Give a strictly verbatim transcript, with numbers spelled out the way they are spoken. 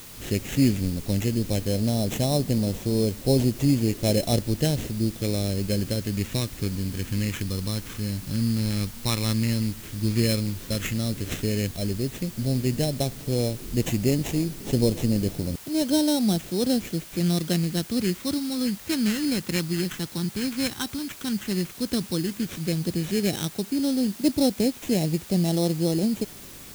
sexism, concediu paternal și alte măsuri pozitive care ar putea să ducă la egalitate de factori dintre femei și bărbați în parlament, guvern, dar și în alte sfere ale vieții, vom vedea dacă decidenții se vor ține de cuvânt. În egală măsură, susțin organizatorii forumului, femeile trebuie să conteze atunci când se discută politici de îngrijire a copilului, de protecție a victimelor violenței